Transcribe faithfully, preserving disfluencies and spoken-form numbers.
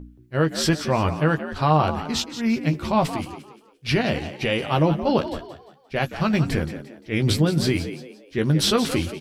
Eric Citron, Eric Todd, History and Coffee, Jay, Jay Otto Bullet, Jack Huntington, James Lindsay, Jim and Sophie,